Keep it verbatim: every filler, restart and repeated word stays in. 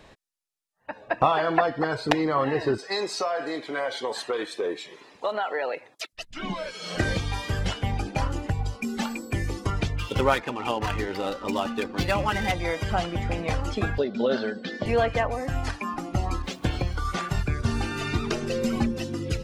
Hi, I'm Mike Massimino, and this is Inside the International Space Station. Well, not really. Do it! But the ride coming home, I hear, is a, a lot different. You don't want to have your tongue between your teeth. Complete blizzard. Do you like that word?